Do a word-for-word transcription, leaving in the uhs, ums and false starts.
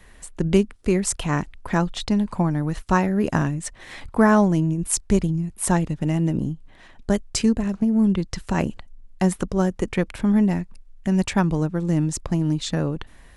The big, fierce cat crouched in a corner with fiery eyes, growling and spitting at sight of an enemy, but too badly wounded to fight, as the blood that dripped from her neck and the tremble of her limbs plainly showed.